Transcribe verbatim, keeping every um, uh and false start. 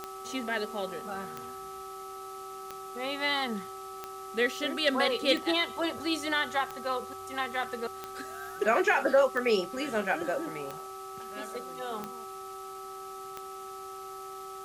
She's by the cauldron. Uh, Raven. There should be a med kit. You can't put it. Please do not drop the goat. Please do not drop the goat. Don't drop the goat for me. Please don't drop the goat for me. Please no.